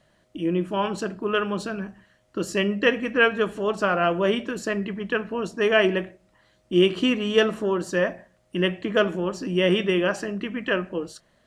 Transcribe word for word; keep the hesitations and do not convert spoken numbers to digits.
Uniform circular motion है, तो centre की तरफ जो फोर्स आ रहा है वही तो सेंटीपिटल फोर्स देगा। इलेक्ट एक ही रियल फोर्स है इलेक्ट्रिकल फोर्स, यही देगा सेंटीपिटल फोर्स।